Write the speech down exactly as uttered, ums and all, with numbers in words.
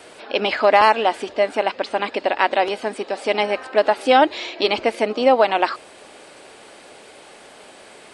mejorar la asistencia a las personas que atraviesan situaciones de explotación, y en este sentido, bueno, la